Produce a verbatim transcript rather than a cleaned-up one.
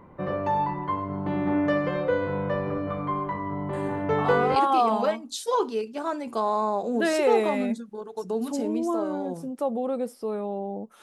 이렇게 여행 아, 추억 얘기하니까 어, 시간 가는 네. 줄 모르고 너무 정말 재밌어요. 진짜 모르겠어요.